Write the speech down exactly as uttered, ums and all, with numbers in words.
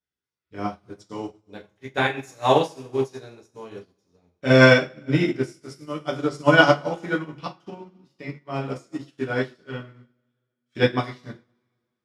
Ja, let's go. Und dann kriegt deins raus und holst dir dann das Neue sozusagen. Äh, nee, das, das, also das Neue hat auch wieder nur einen Pappturm. Ich denke mal, dass ich vielleicht, ähm, vielleicht mache ich eine